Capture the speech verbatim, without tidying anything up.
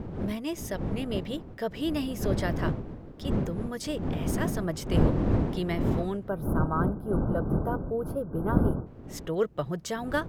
मैंने सपने में भी कभी नहीं सोचा था कि तुम मुझे ऐसा समझते हो कि मैं फ़ोन पर सामान की उपलब्धता पूछे बिना ही स्टोर पहुँच जाऊँगा।